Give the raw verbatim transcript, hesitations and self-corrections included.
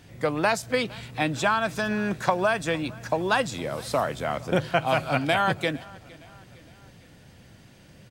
Gillespie and Jonathan Collegio, Collegio sorry, Jonathan, of American